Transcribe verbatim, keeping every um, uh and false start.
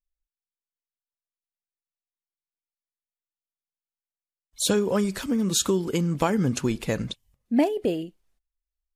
So, are you coming on the school environment weekend? Maybe.